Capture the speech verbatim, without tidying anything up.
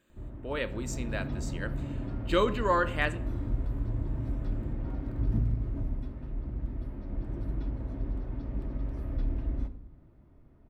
Boy, have we seen that this year. Joe Girard hasn't...